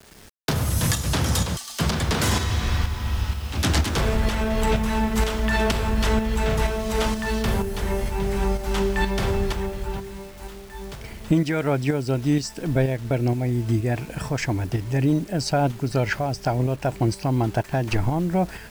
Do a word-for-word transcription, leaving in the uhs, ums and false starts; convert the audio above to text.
اینجا رادیو آزادی است. به یک برنامه دیگر خوش آمدید. در این ساعت گزارش‌ها از تحولات افغانستان، منطقه، جهان را